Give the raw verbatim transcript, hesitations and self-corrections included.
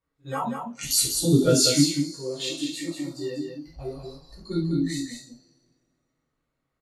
L'arme, ce sont de passion pour l'architecture indienne, alors peu connue.